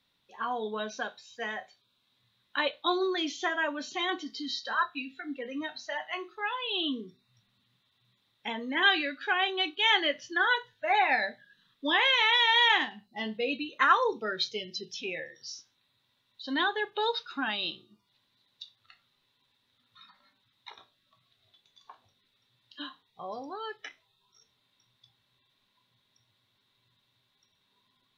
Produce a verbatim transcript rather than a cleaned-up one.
The owl was upset. I only said I was Santa to stop you from getting upset and crying. And now you're crying again. It's not fair. Wah! And baby owl burst into tears. So now they're both crying. Oh, look.